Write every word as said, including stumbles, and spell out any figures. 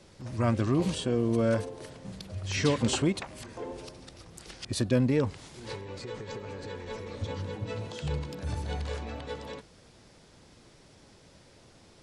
around the room, so uh, short and sweet. It's a done deal.